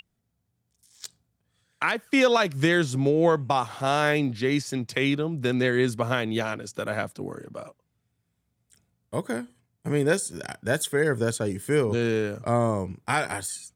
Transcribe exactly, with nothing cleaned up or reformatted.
I feel like there's more behind Jason Tatum than there is behind Giannis that I have to worry about. Okay. I mean, that's that's fair if that's how you feel. Yeah. Um, I, I